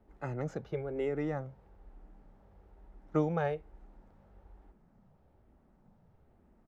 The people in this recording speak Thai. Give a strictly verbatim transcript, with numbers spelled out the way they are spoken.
อ่านหนังสือพิมพ์วันนี้หรือยังรู้ไหม